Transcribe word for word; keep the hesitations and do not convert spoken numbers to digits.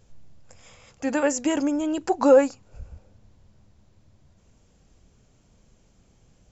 ты давай сбер меня не пугай